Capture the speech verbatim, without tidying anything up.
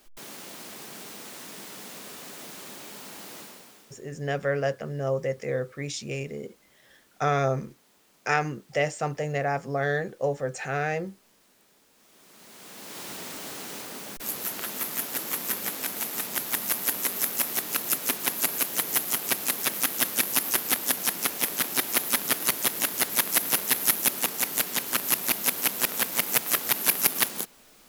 Is never let them know that they're appreciated. Um, I'm that's something that I've learned over time.